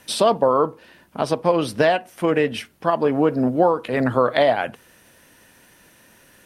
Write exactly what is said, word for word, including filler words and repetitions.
suburb, I suppose that footage probably wouldn't work in her ad.